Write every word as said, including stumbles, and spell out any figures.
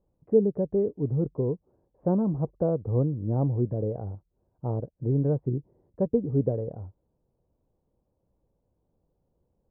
ᱪᱤᱠᱟᱹ ᱞᱮᱠᱟᱛᱮ ᱩᱫᱷᱟᱹᱨ ᱠᱚ ᱥᱟᱱᱟᱢ ᱦᱟᱯᱛᱟ ᱫᱷᱚᱱ ᱧᱟᱢ ᱦᱩᱭ ᱫᱟᱲᱮᱭᱟᱜᱼᱟ ᱟᱨ ᱨᱤᱱ ᱨᱟᱥᱤ ᱠᱟᱹᱴᱤᱡ ᱦᱩᱭ ᱫᱟᱲᱮᱭᱟᱜᱼᱟ ᱾